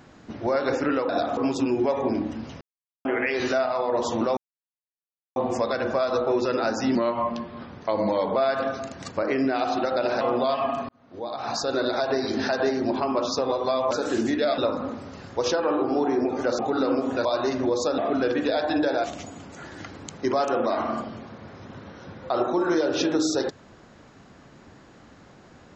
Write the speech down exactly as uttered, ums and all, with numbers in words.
ويغفر لكم ذنوبكم يطع الله ورسوله فقد فاز فوزا عظيما أما بعد فإن أصدق الحديث الله وأحسن الهدي هدي محمد صلى الله عليه وسلم بدعة وشر الأمور محدثة كل محدث عليه وسلم كل بدعة ضلالة عباد الله الكل ينشد السكين